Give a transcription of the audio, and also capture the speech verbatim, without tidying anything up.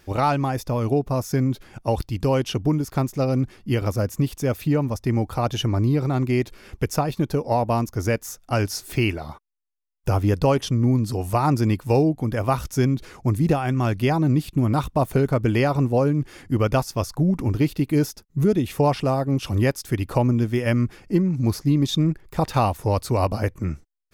Moralmeister Europas sind, auch die deutsche Bundeskanzlerin, ihrerseits nicht sehr firm, was demokratische Manieren angeht, bezeichnete Orbáns Gesetz als Fehler. Da wir Deutschen nun so wahnsinnig vogue und erwacht sind und wieder einmal gerne nicht nur Nachbarvölker belehren wollen über das, was gut und richtig ist, würde ich vorschlagen, schon jetzt für die kommende W M im muslimischen Katar vorzuarbeiten.